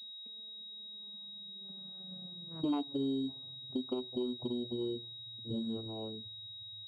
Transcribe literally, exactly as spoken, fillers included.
Папа, ты какой круглый, земляной.